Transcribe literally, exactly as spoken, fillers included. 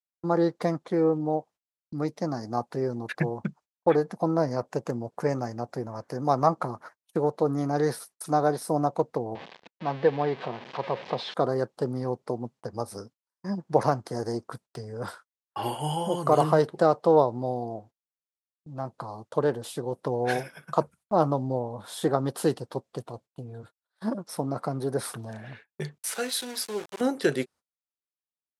あまり研究も向いてないなというのと、これってこんなんやってても食えないなというのがあって、まあ、なんか仕事になりすつながりそうなことを何でもいいから片っ端からやってみようと思って、まずボランティアで行くっていう。そこああ、から入っなるほど。て、あとはもう、なんか取れる仕事を、かあの、もうしがみついて取ってたっていう、そんな感じですね。え、最初にそのボランティアで